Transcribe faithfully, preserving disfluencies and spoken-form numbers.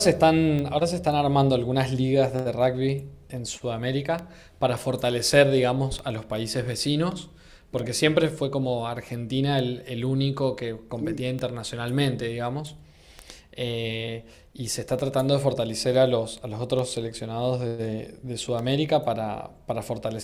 se están, ahora se están armando algunas ligas de rugby en Sudamérica para fortalecer, digamos, a los países vecinos, porque siempre fue como Argentina el, el único que competía internacionalmente, digamos, eh, y se está tratando de fortalecer a los, a los otros seleccionados de, de Sudamérica para, para fortalecer